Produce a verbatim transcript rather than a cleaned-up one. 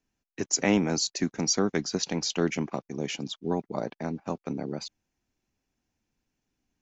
Its aim is to conserve existing sturgeon populations worldwide and help in their restoration.